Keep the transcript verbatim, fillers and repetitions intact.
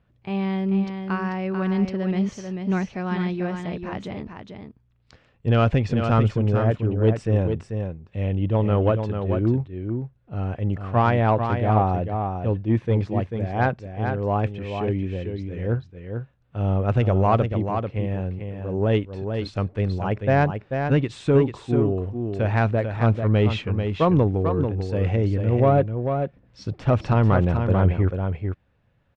and, and I went into the Miss, into the Miss North Carolina, North Carolina U S A pageant. pageant. You know, I think sometimes, you know, I think when, sometimes you're at when your wits' end, wits end and you don't know, what, you don't to know what to do, uh, and you uh, cry, out, cry to God, out to God, He'll do things, he'll do like, things that like that in your life in your to show life you that He's there. there. Uh, I think uh, a lot of people, lot of people can, can relate, relate to something, something like, that. like that. I think it's so, think it's cool, so cool to have that, to confirmation, have that confirmation from the Lord, from the Lord and say, hey, you know what? You know what? It's a tough time right now, but I'm here. But I'm here.